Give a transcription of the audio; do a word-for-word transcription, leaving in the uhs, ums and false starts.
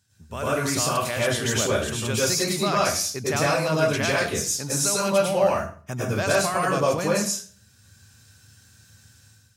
Buttery soft cashmere sweaters from just sixty bucks, Italian leather jackets, and so much more. And the best part about Quince?